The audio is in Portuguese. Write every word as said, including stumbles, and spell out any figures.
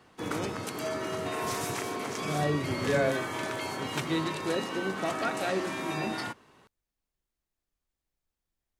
Aí, esse aqui a gente conhece como papagaio, né?